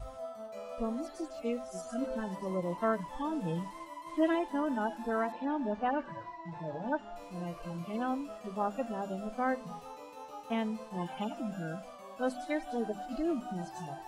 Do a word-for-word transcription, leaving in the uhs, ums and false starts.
For Missus Jukes is sometimes a little hard upon me, that I go not direct-hand without her, and go up, when I come down, to walk about in the garden. And, not having her, though scarcely the to-doing myself,